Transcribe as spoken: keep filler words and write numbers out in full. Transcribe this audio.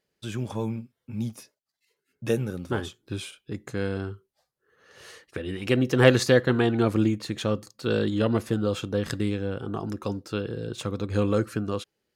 seizoen gewoon niet denderend was. Nee, dus ik... Uh... Ik weet niet, ik heb niet een hele sterke mening over Leeds. Ik zou het uh, jammer vinden als ze degraderen. Aan de andere kant uh, zou ik het ook heel leuk vinden als